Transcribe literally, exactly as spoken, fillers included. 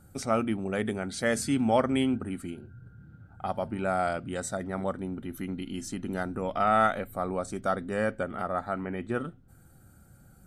selalu dimulai dengan sesi morning briefing. Apabila biasanya morning briefing diisi dengan doa, evaluasi target, dan arahan manajer,